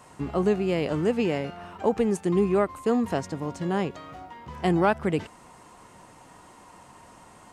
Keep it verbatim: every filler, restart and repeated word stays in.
Olivier Olivier opens the New York Film Festival tonight. And rock critic